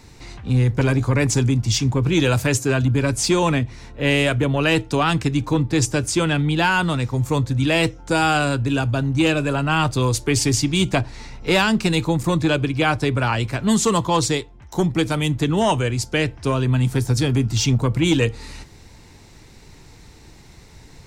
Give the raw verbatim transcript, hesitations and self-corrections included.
Eh, per la ricorrenza del venticinque aprile, la festa della liberazione. Eh, abbiamo letto anche di contestazione a Milano nei confronti di Letta, della bandiera della NATO spesso esibita, e anche nei confronti della brigata ebraica. Non sono cose completamente nuove rispetto alle manifestazioni del venticinque aprile.